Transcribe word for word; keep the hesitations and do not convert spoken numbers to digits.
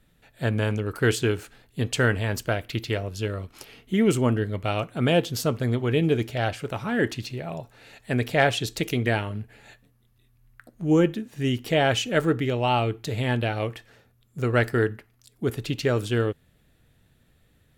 and then the recursive in turn hands back T T L of zero. He was wondering about, imagine something that went into the cache with a higher T T L, and the cache is ticking down. Would the cache ever be allowed to hand out the record with a T T L of zero?